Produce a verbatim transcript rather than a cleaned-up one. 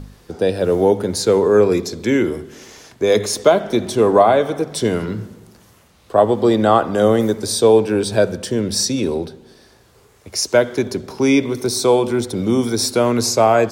that they had awoken so early to do. They expected to arrive at the tomb, probably not knowing that the soldiers had the tomb sealed, expected to plead with the soldiers to move the stone aside